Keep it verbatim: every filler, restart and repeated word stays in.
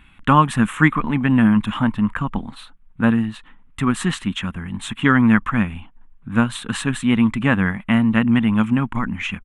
Dogs have frequently been known to hunt in couples, that is, to assist each other in securing their prey, thus associating together and admitting of no partnership.